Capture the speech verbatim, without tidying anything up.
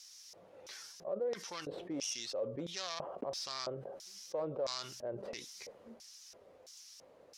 Other important species are biya, asan, sandan, and teak.